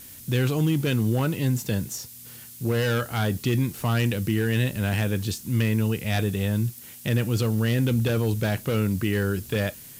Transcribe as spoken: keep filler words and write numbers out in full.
There's only been one instance where I didn't find a beer in it and I had to just manually add it in. And it was a random Devil's Backbone beer that